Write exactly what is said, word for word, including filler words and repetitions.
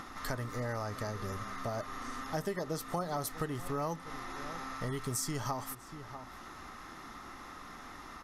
cutting air like I did. But I think at this point I was pretty thrilled, and you can see how